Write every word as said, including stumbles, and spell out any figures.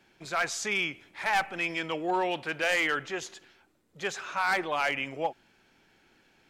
Things I see happening in the world today are just, just highlighting what